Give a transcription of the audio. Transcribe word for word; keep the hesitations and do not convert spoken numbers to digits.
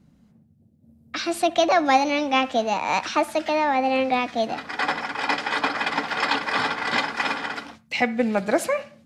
حاسة كده وبعدين ارجع كده، حاسة كده وبعدين ارجع كده. تحب المدرسة؟